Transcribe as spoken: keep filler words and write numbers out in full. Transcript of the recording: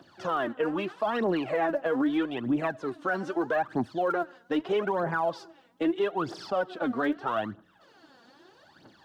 time, and we finally had a reunion. We had some friends that were back from Florida. They came to our house, and it was such a great time.